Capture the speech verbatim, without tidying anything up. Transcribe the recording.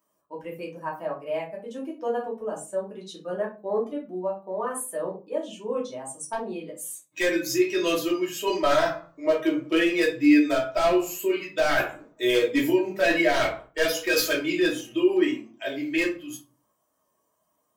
O prefeito Rafael Greca pediu que toda a população curitibana contribua com a ação e ajude essas famílias. Quero dizer que nós vamos somar uma campanha de Natal solidário, é, de voluntariado. Peço que as famílias doem alimentos